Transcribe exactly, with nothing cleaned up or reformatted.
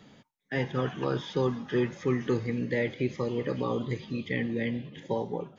I thought was so dreadful to him that he forgot about the heat and went forward.